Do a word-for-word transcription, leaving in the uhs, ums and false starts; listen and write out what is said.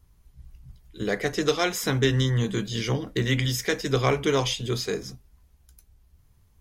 La cathédrale Saint-Bénigne de Dijon est l'église cathédrale de l'archidiocèse.